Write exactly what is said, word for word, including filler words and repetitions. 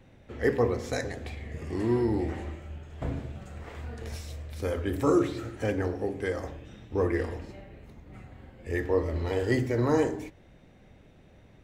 April the second. Ooh. seventy-first Annual Hotel Rodeo. April the eighth and ninth.